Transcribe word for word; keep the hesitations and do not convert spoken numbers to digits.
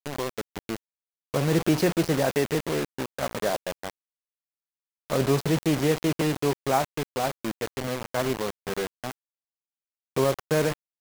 और मेरे पीछे पीछे जाते थे तो एक दूसरा मजा आता था। और दूसरी चीज़ ये थी कि जो क्लास के क्लास टीचर थे मेरे गाली बहुत फेवरेट था, तो अक्सर